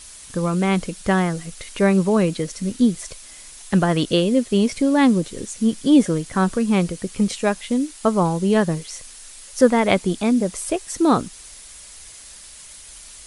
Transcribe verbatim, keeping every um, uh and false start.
the Romantic dialect during voyages to the East, and by the aid of these two languages he easily comprehended the construction of all the others, so that at the end of six months